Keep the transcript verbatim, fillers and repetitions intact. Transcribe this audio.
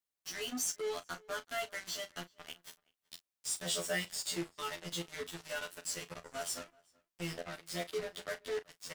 Dream School alumni version of life. Special thanks to my engineer, Juliana Fonseca Olesa, and our executive director,